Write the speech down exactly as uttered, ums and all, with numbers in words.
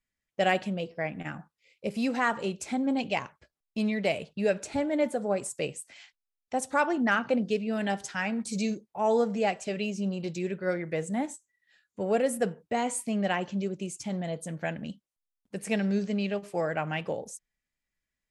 that I can make right now. If you have a ten minute gap in your day, you have ten minutes of white space, that's probably not going to give you enough time to do all of the activities you need to do to grow your business. But what is the best thing that I can do with these ten minutes in front of me that's going to move the needle forward on my goals?